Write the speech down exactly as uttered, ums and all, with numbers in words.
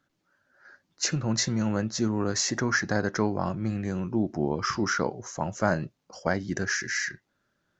青铜器铭文记录了西周时代的周王命令陆伯戍守防范怀疑的史实。